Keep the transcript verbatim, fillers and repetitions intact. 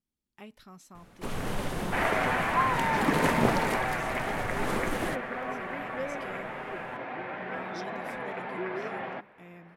être en santé. Parce que manger des fruits et légumes bio, euh,